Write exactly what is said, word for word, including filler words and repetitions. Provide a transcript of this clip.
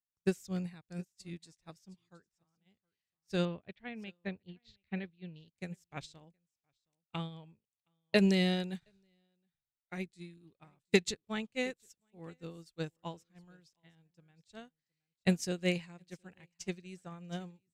This one happens to just have some hearts on it. So I try and make them each kind of unique and special. Um, and then I do uh, fidget blankets for those with Alzheimer's and dementia. And so they have different activities on them